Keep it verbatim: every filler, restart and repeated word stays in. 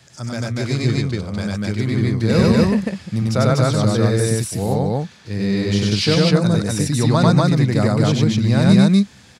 המאתגרים ביותר, המאתגרים ביותר, נמצא למשל ספרו של שרמן, יומן מנהיגה, שבניאני,